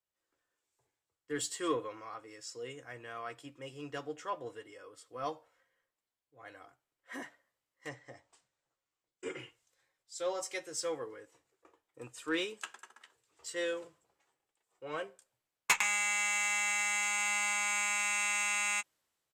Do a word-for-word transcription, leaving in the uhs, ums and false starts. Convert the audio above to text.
There's two of them, obviously. I know I keep making Double Trouble videos. Well, why not? So let's get this over with. In three, two, one.